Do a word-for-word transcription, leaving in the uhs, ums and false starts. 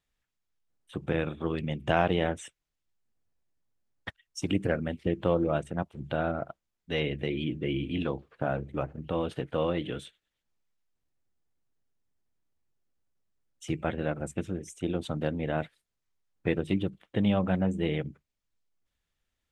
súper rudimentarias. Sí, literalmente todo lo hacen a punta de, de, hi- de hilo, o sea, lo hacen todos, de todo ellos. Sí, parce, la verdad es que esos estilos son de admirar. Pero sí, yo he tenido ganas de,